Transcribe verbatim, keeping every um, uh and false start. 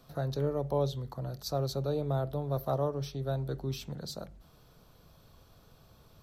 پنجره را باز می کند. سر و صدای مردم و فرار و شیون به گوش می رسد.